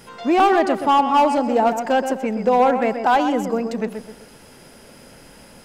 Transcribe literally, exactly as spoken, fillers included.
We are at a farmhouse on the outskirts of Indore where Thai is going to be